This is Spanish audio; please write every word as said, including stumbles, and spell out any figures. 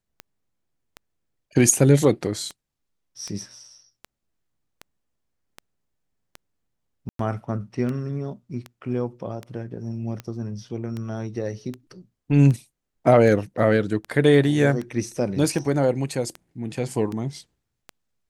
Cristales rotos. Sí. Marco Antonio y Cleopatra yacen muertos en el suelo en una villa de Egipto. Mm, A ver, a ver, yo Bolas creería. de No es que cristales. pueden haber muchas, muchas formas.